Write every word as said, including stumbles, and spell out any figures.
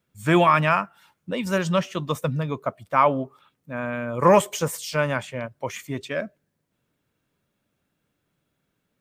wyłania, no i w zależności od dostępnego kapitału rozprzestrzenia się po świecie.